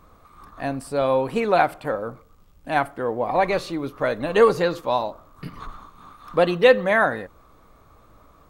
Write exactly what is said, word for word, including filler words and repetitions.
And so he left her after a while. I guess she was pregnant. It was his fault. But he did marry her.